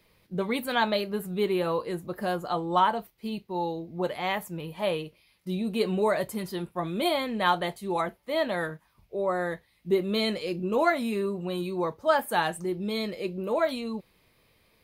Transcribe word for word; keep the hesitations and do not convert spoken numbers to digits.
The reason I made this video is because a lot of people would ask me, hey, do you get more attention from men now that you are thinner? Or did men ignore you when you were plus size? Did men ignore you